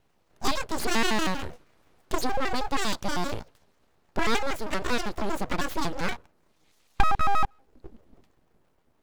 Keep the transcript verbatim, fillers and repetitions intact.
Ella quizá, que es un momento en el que podemos encontrar nuestra desaparición, ¿no?